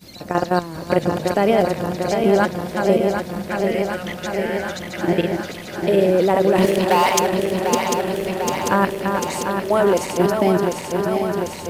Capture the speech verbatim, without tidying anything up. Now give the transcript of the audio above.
la carga presupuestaria de la Junta ayuda a ver, a ver, a ver, eh, la regulación a, a, a muebles extensos.